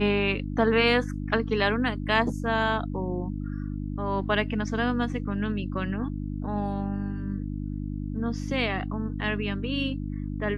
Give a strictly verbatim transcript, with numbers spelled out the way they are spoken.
eh, tal vez alquilar una casa o, o para que nos salga más económico, ¿no? O, no sé, un Airbnb, tal